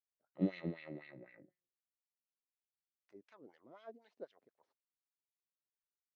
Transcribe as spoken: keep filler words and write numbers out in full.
もやもやもやもやも。で、多分ね、周りの人たちも結構